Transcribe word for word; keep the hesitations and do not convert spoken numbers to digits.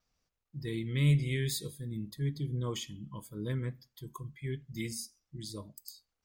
They made use of an intuitive notion of a limit to compute these results.